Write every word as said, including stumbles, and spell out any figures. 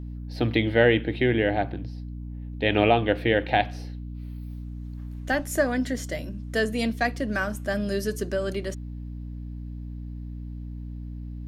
Something very peculiar happens. They no longer fear cats. That's so interesting. Does the infected mouse then lose its ability to